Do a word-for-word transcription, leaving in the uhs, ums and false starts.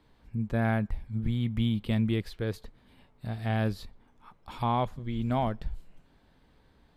that V B can be expressed uh, as half V naught